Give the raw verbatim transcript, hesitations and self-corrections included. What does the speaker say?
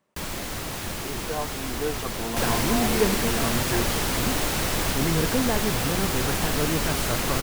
उनीहरूकै लागि भनेर व्यवस्था गरिएका